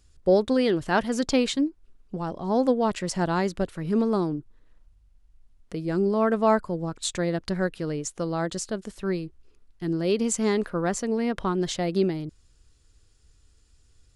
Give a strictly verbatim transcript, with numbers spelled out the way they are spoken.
boldly and without hesitation, while all the watchers had eyes but for him alone. The young Lord of Arkell walked straight up to Hercules, the largest of the three, and laid his hand caressingly upon the shaggy mane.